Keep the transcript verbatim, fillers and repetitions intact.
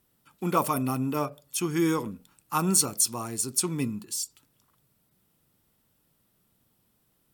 und aufeinander zu hören, ansatzweise zumindest.